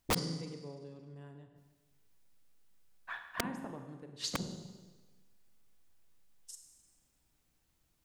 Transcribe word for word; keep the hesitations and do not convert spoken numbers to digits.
gibi oluyorum yani. Her sabah mı demiştim?